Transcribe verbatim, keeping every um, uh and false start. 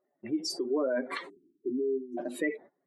hits the work, the more effective